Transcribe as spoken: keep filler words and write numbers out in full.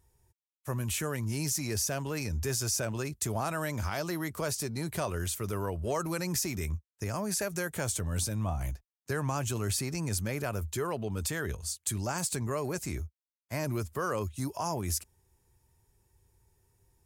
From ensuring easy assembly and disassembly to honoring highly requested new colors for their award-winning seating, they always have their customers in mind. Their modular seating is made out of durable materials to last and grow with you. And with Burrow, you always